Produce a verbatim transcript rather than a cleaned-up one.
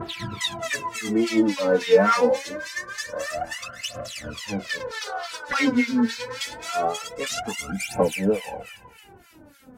What do you mean by the owl? Uh, I think it's a fighting uh, instrument of will.